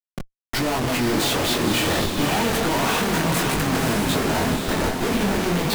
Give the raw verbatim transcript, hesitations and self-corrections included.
Drama sausage. I've got one hundred fifty grams of that.